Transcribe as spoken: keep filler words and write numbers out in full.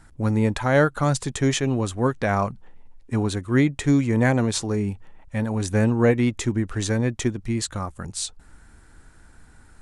When the entire Constitution was worked out, it was agreed to unanimously, and it was then ready to be presented to the peace conference.